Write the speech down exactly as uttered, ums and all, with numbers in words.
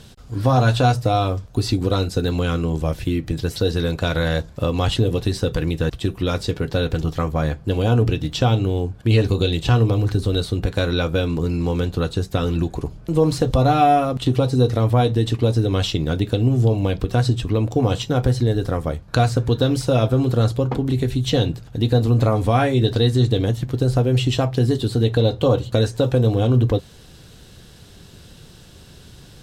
Vara aceasta, cu siguranță, Nemoianu va fi printre străzile în care uh, mașinile vor trebui să permită circulație prioritară pentru tramvaie. Nemoianu, Brediceanu, Mihail Cogălnicianu, mai multe zone sunt pe care le avem în momentul acesta în lucru. Vom separa circulația de tramvai de circulația de mașini, adică nu vom mai putea să circulăm cu mașina pe linie de tramvai. Ca să putem să avem un transport public eficient, adică într-un tramvai de treizeci de metri putem să avem și șaptezeci la o sută de călători care stă pe Nemoianu după